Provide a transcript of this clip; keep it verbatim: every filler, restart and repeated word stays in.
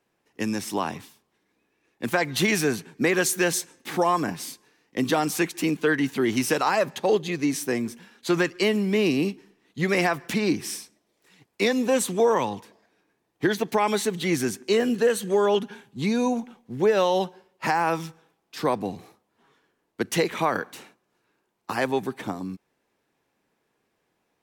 in this life. In fact, Jesus made us this promise in John sixteen thirty-three. He said, I have told you these things so that in me you may have peace. In this world, here's the promise of Jesus, in this world you will have trouble. But take heart, I have overcome